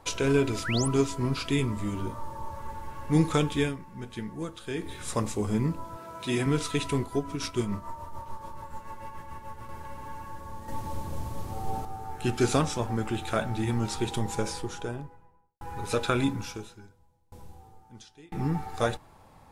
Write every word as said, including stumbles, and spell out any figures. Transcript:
Stelle des Mondes nun stehen würde. Nun könnt ihr mit dem Uhrtrick von vorhin die Himmelsrichtung grob bestimmen. Gibt es sonst noch Möglichkeiten, die Himmelsrichtung festzustellen? Satellitenschüssel. In Städten reicht